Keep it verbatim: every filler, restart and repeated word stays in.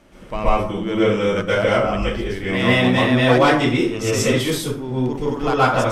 pense que gouverneur de Dakar ma ñetti espion mais mais mais wàññi bi c'est juste pour pour la